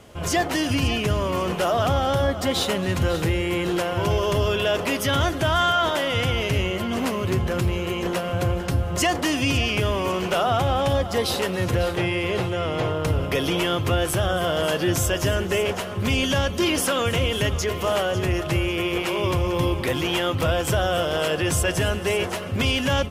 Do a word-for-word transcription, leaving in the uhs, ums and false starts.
जद भी आंदा जशन दा वेला ओ लग जांदा ए नूर दा मेला जद भी आंदा जशन दा वेला गलियां बाजार सजांदे मिलादी सोने लजपाल दे ओ गलियां बाजार सजांदे मिला